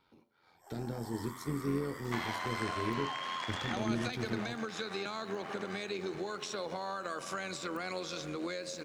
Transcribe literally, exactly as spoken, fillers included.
dann da so sitzen sehe und was der so redet. I want to thank the members of the inaugural committee who worked so hard, our friends, the Reynolds and the Witts.